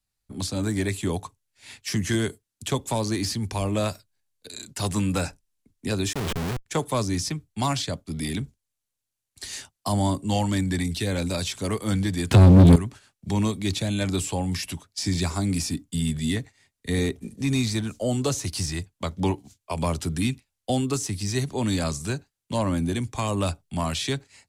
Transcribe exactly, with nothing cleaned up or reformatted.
yapmasına da gerek yok. Çünkü çok fazla isim parla e, tadında ya da şöyle şöyle çok fazla isim marş yaptı diyelim. Ama Norm Ender'inki herhalde açık ara önde diye tahmin ediyorum. Bunu geçenlerde sormuştuk. Sizce hangisi iyi diye. E, dinleyicilerin onda sekizi, bak bu abartı değil, onda sekizi hep onu yazdı. Norm Ender'in Parla Marşı.